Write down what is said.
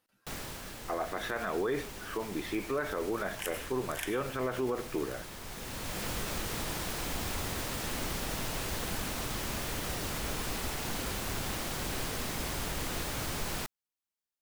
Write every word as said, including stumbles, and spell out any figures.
A la façana oest són visibles algunes transformacions a les obertures.